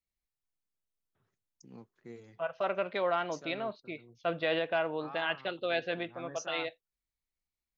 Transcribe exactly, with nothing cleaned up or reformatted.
Okay. फर फर करके उड़ान होती है ना चलो उसकी, चलो। सब जय जयकार बोलते हैं हाँ आजकल, तो वैसे भी बिल्कुल तुम्हें पता हमेशा। ही है।